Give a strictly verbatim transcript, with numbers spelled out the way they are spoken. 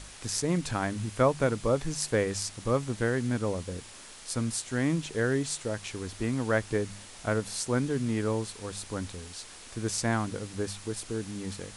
At the same time, he felt that above his face, above the very middle of it, some strange airy structure was being erected out of slender needles or splinters, to the sound of this whispered music.